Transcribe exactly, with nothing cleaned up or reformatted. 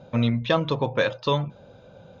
un impianto coperto